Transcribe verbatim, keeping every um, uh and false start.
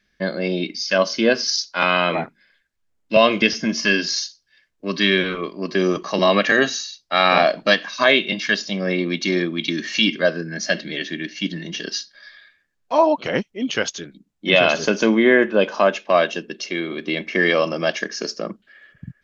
Definitely Celsius. Um, Yeah. long distances, we'll do we'll do kilometers. Yeah. Uh, but height, interestingly, we do we do feet rather than centimeters. We do feet and inches. Oh, okay. Interesting. Yeah, Interesting. so it's a weird like hodgepodge of the two, the imperial and the metric system.